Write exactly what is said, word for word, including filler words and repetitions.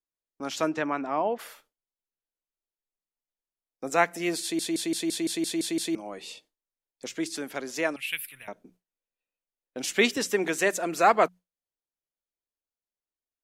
Und dann stand der Mann auf. Dann sagte Jesus zu euch. Er spricht zu den Pharisäern und Schriftgelehrten. Dann spricht es dem Gesetz am Sabbat.